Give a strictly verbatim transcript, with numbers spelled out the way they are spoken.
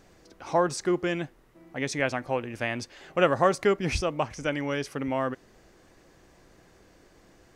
hard scoping. I guess you guys aren't Call of Duty fans. Whatever, hard scope your sub boxes anyways for tomorrow.